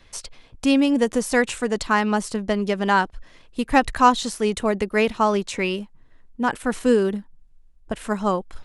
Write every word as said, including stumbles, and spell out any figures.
Deeming that the search for the time must have been given up, he crept cautiously toward the great holly tree, not for food, but for hope.